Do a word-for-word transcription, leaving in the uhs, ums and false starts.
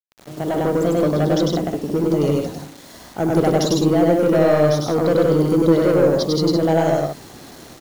dar la vuelta y encontrarnos esta actitud abierta. Ante la posibilidad de que los autores del intento de robo se hubiesen trasladado